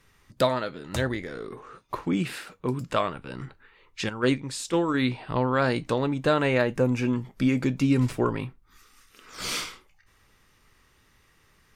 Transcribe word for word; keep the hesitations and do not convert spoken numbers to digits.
Donovan. There we go. Queef O'Donovan. Generating story. Alright. Don't let me down, A I Dungeon. Be a good D M for me.